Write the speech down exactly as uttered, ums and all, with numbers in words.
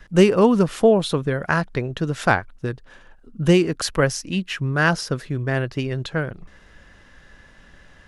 They owe the force of their acting to the fact that they express each mass of humanity in turn.